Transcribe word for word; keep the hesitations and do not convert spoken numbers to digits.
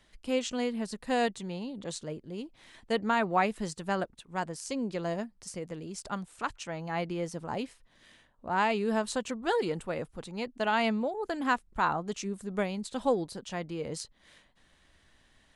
Occasionally it has occurred to me, just lately, that my wife has developed rather singular, to say the least, unflattering ideas of life. Why, you have such a brilliant way of putting it that I am more than half proud that you've the brains to hold such ideas.